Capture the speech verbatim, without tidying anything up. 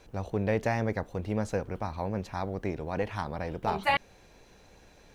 แล้วคุณได้แจ้งไปกับคนที่มาเสิร์ฟหรือเปล่าครับว่ามันช้าปกติหรือว่าได้ถามอะไรหรือเปล่า